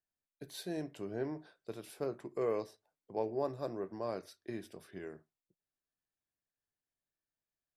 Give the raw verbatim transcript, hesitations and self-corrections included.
It seemed to him that it fell to earth about one hundred miles east of here.